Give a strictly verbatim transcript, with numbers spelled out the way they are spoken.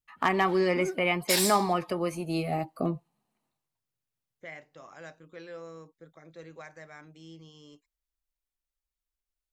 hanno avuto delle esperienze non molto positive, ecco. Certo, allora per quello, per quanto riguarda i bambini